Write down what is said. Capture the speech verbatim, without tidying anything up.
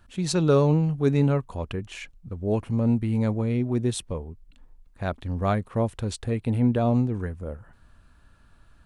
She is alone within her cottage, the waterman being away with his boat. Captain Ryecroft has taken him down the river.